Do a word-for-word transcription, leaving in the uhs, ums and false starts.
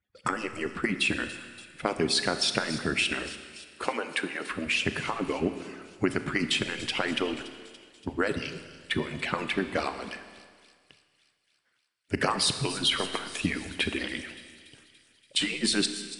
I am your preacher, Father Scott Steinkirchner, coming to you from Chicago with a preaching entitled, Ready to Encounter God. The Gospel is from Matthew today. Jesus